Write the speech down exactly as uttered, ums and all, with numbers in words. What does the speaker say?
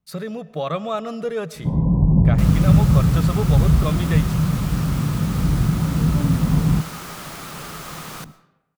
ସରେ ମୁଁ ପରମ ଆନନ୍ଦରେ ଅଛି, କାହିଁକିନା ମୋ ଖର୍ଚ୍ଚ ସବୁ ବହୁତ କମି ଯାଇଛି।